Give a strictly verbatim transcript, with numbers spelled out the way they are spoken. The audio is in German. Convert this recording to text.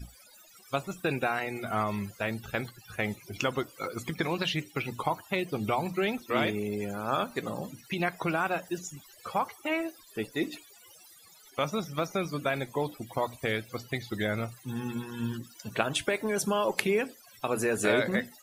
Was ist denn dein, ähm, dein Trendgetränk? Ich glaube, es gibt den Unterschied zwischen Cocktails und Longdrinks, right? Ja, genau. Pina Colada ist ein Cocktail? Richtig. Was ist, was sind so deine Go-To-Cocktails? Was trinkst du gerne? Mm, Planschbecken ist mal okay, aber sehr selten. Äh,